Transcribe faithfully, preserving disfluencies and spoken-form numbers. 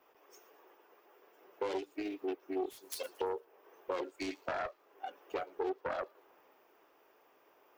Oilfield Recreation Center, Oilfield Park, and Campbell Park.